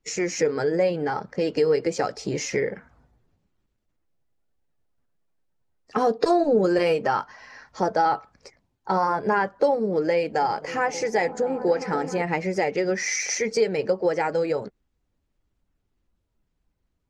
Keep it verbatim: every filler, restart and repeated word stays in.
是什么类呢？可以给我一个小提示。哦，动物类的。好的。啊、那动物类的，它是在中国常见，还是在这个世界每个国家都有？